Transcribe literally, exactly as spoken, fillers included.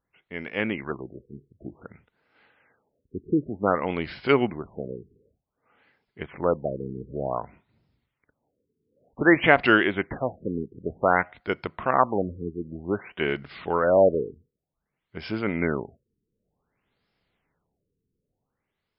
in any religious institution. The church is not only filled with sinners, it's led by them as well. Today's chapter is a testament to the fact that the problem has existed forever. This isn't new.